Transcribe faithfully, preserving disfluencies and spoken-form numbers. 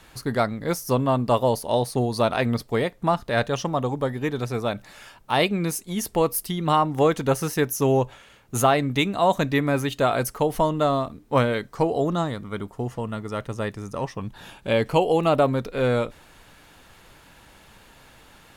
gegangen ist, sondern daraus auch so sein eigenes Projekt macht. Er hat ja schon mal darüber geredet, dass er sein eigenes E-Sports-Team haben wollte. Das ist jetzt so sein Ding auch, indem er sich da als Co-Founder, äh, Co-Owner, ja, wenn du Co-Founder gesagt hast, sag ich das jetzt auch schon, äh, Co-Owner damit, äh,